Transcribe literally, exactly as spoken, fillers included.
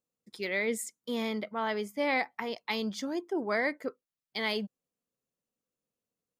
computers. And while I was there, I, I enjoyed the work, and I